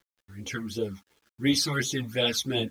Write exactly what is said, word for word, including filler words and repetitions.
in terms of resource investment,